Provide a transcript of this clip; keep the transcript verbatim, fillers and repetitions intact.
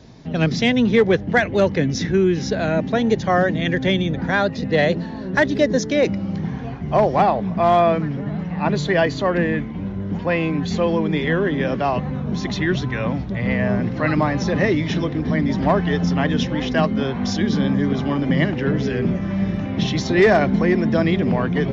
And I'm standing here with Brett Wilkins, who's uh, playing guitar and entertaining the crowd today. How'd you get this gig? Oh, wow. Um, honestly, I started playing solo in the area about six years ago, and a friend of mine said, hey, you should look into playing these markets, and I just reached out to Susan, who was one of the managers, and she said, yeah, play in the Dunedin market.